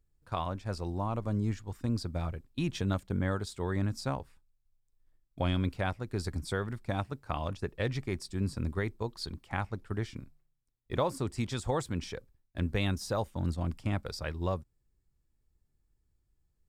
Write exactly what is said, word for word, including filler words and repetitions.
College has a lot of unusual things about it, each enough to merit a story in itself. Wyoming Catholic is a conservative Catholic college that educates students in the great books and Catholic tradition. It also teaches horsemanship and bans cell phones on campus. I love